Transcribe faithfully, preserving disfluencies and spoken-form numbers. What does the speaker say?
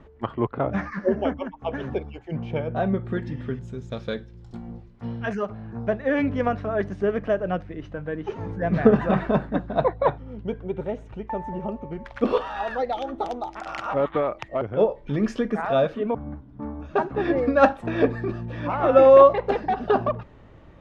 Mach lokal. Oh mein Gott, was hab ich denn hier für einen Chat? I'm a pretty princess. Perfekt. Also, wenn irgendjemand von euch dasselbe Kleid anhat wie ich, dann werde ich sehr merksam. mit, mit Rechtsklick kannst du die Hand drin. Oh, meine Arme, Arme. Warte, warte. Oh, Linksklick ist ja, greifen. Hallo!